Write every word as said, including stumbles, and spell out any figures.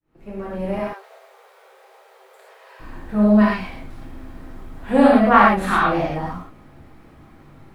พิมพ์วันนี้เลยรู้ไหมเรื่องมันกลายเป็นข่าวใหญ่แล้ว